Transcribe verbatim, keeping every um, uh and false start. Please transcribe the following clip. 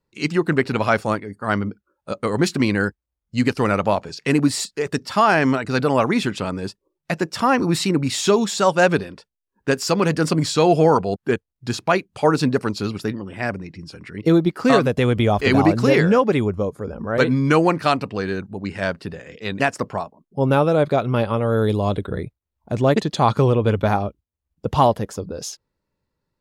if you're convicted of a high-flying crime uh, or misdemeanor, you get thrown out of office. And it was at the time, because I've done a lot of research on this, at the time it was seen to be so self-evident that someone had done something so horrible that despite partisan differences, which they didn't really have in the eighteenth century. It would be clear um, that they would be off the ballot. It would be clear. Nobody would vote for them, right? But no one contemplated what we have today. And that's the problem. Well, now that I've gotten my honorary law degree, I'd like to talk a little bit about the politics of this.